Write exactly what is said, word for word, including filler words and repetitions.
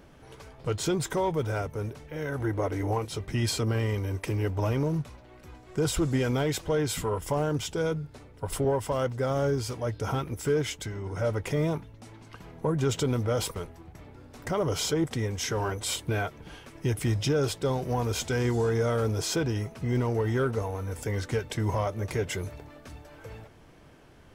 But since COVID happened, everybody wants a piece of Maine, and can you blame them? This would be a nice place for a farmstead, for four or five guys that like to hunt and fish to have a camp, or just an investment. Kind of a safety insurance net. If you just don't want to stay where you are in the city, you know where you're going if things get too hot in the kitchen.